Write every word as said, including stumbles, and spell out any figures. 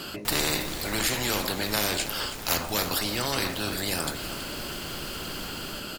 Le junior déménage à Boisbriand et devient